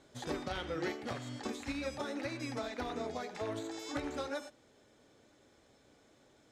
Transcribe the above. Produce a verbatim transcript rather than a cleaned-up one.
The Bambury Cross, to see a fine lady ride on a white horse, rings on a